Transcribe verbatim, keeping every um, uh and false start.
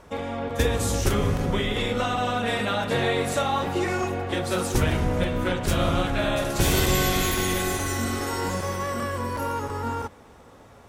This truth we learn in our days of youth gives us strength in fraternity.